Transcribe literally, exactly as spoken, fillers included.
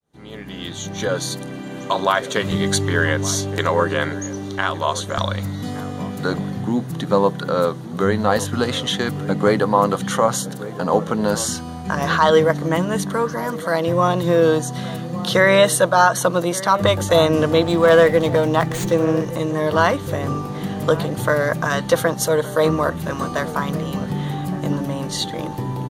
Community is just a life-changing experience in Oregon at Lost Valley. The group developed a very nice relationship, a great amount of trust and openness. I highly recommend this program for anyone who's curious about some of these topics and maybe where they're going to go next in, in their life, and looking for a different sort of framework than what they're finding in the mainstream.